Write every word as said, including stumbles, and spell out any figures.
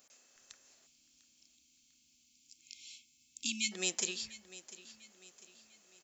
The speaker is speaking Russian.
Имя Дмитрий.